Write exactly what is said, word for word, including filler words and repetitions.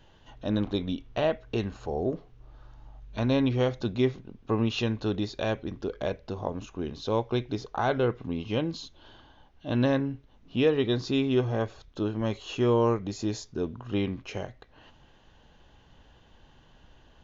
and then click the app info, and then you have to give permission to this app into add to home screen. So click this other permissions, and then here you can see you have to make sure this is the green check.